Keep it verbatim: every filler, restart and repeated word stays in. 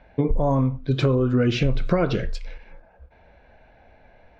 on the total duration of the project.